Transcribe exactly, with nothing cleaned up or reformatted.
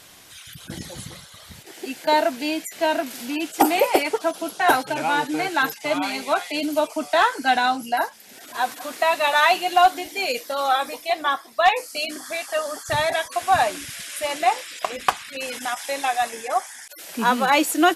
इकर बीच कर बीच में एक ठो खुट्टा ओकर बाद में लास्टे में एगो तीन गो खुट्टा गड़ाउला। अब खुट्टा गड़ाई गेलो दीदी तो अभी के नापबै तीन फीट ऊंचाई रखबै से ले नापे लगा लियो। अब ऐसनो